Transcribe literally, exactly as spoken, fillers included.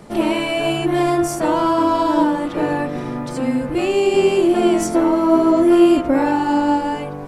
Came and sought her to be his holy bride.